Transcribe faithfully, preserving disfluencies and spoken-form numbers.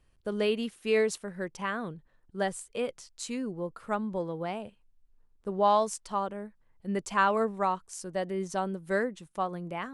The lady fears for her town, lest it, too, will crumble away. The walls totter, and the tower rocks so that it is on the verge of falling down.